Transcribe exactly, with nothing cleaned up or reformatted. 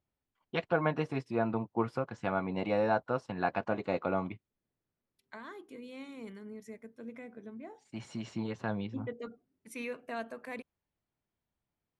Y actualmente estoy estudiando un curso que se llama Minería de Datos en la Católica de Colombia. Ay, qué bien, la Universidad Católica de Colombia. Sí, sí, sí, esa Y misma. te to- sí, te va a tocar